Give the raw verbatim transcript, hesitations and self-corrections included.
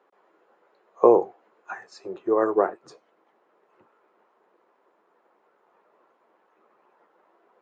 Oh, I think you are right.